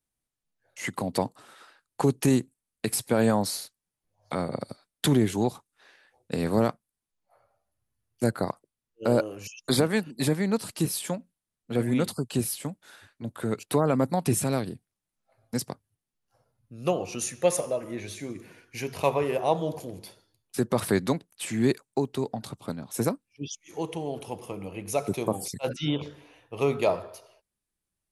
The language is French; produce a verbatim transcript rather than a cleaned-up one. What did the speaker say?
Je suis content. Côté expérience, euh, tous les jours. Et voilà. D'accord. Euh, Euh, je- j'avais, j'avais une autre question. J'avais une Oui. autre question. Donc, euh, toi, là, maintenant, t'es salarié, n'est-ce pas? Non, je suis pas salarié, je suis, je travaille à mon compte. C'est parfait. Donc, tu es auto-entrepreneur, c'est ça? Je suis auto-entrepreneur, C'est exactement. parfait. C'est-à-dire, regarde.